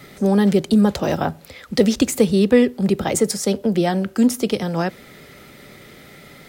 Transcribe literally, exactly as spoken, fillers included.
Wohnen wird immer teurer. Und der wichtigste Hebel, um die Preise zu senken, wären günstige Erneuerbare.